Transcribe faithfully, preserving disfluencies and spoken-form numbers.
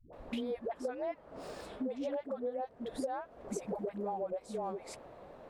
vie personnelle. Mais je dirais qu'au-delà de tout ça, c'est complètement en relation avec